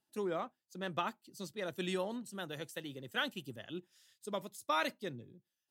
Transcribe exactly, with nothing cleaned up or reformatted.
tror jag, som en back som spelar för Lyon, som ändå är högsta ligan i Frankrike väl, som har fått sparken nu.